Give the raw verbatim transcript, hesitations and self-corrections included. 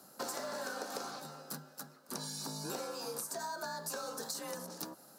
Maybe it's time I told the truth.